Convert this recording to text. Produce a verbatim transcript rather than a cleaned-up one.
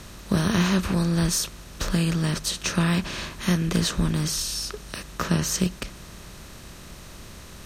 Well, I have one last play left to try, and this one is a classic.